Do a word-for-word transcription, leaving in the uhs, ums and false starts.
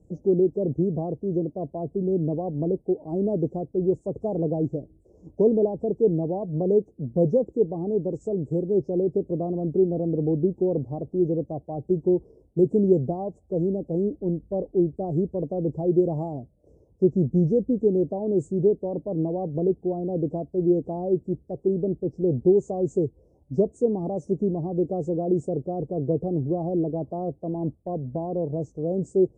इसको लेकर भी भारतीय जनता पार्टी ने नवाब मलिक को आईना दिखाते हुए फटकार लगाई है। कुल मिलाकर के नवाब मलिक बजट के बहाने दरअसल घेरने चले थे प्रधानमंत्री नरेंद्र मोदी को और भारतीय जनता पार्टी को, लेकिन ये दाव कहीं ना कहीं उन पर उल्टा ही पड़ता दिखाई दे रहा है, क्योंकि बीजेपी के नेताओं ने सीधे तौर पर नवाब मलिक को आईना दिखाते हुए कहा है कि तकरीबन पिछले दो साल से जब से महाराष्ट्र की महाविकास अघाड़ी सरकार का गठन हुआ है, लगातार तमाम पब, बार और रेस्टोरेंट से